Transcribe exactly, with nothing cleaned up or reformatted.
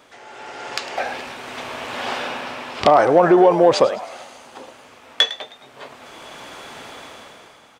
All right, I want to do one more thing.